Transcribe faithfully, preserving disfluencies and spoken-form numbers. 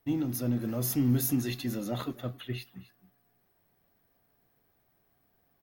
Lenin und seine Genossen müssen sich dieser Sache verpflichten.